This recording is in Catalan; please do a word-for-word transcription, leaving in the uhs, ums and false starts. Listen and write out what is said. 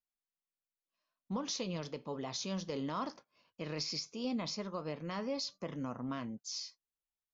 Molts senyors de poblacions del nord es resistien a ser governades per normands.